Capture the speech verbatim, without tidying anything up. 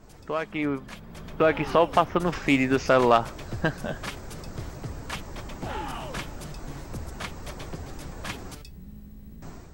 Tô aqui, tô aqui só passando o feed do celular.